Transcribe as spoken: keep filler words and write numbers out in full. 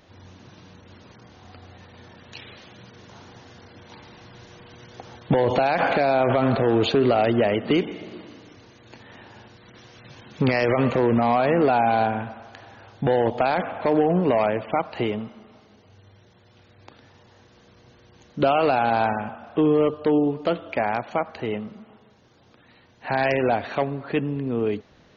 Bồ Tát Văn Thù Sư Lợi dạy tiếp. Ngài Văn Thù nói là Bồ Tát có bốn loại pháp thiện. Đó là ưa tu tất cả pháp thiện, hai là không khinh người